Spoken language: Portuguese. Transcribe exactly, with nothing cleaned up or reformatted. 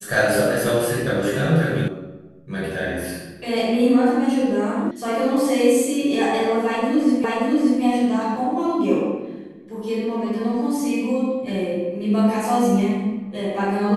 Cara, só- é só você que tá buscando, teu amigo? Como é que tá isso? É, minha irmã tá me ajudando, só que eu não sei se e- ela vai inclusive me ajudar com o aluguel, porque no momento eu não consigo, é, me bancar sozinha, é, pagando